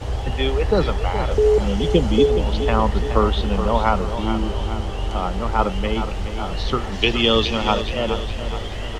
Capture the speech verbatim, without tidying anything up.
to do, it doesn't matter. I mean, you can be the most talented person and know how to do, uh, know how to make uh, certain videos, know how to edit.